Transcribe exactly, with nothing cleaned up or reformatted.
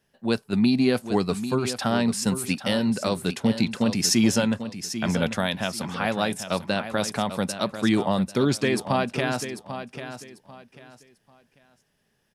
with the media for the first time since the end of the twenty twenty season. I'm going to try and have some highlights of that press conference up for you on Thursday's podcast.